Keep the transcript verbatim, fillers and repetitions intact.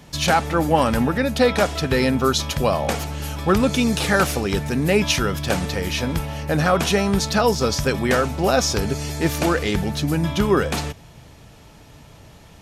Chapter one, and we're going to take up today in verse twelve. We're looking carefully at the nature of temptation and how James tells us that we are blessed if we're able to endure it.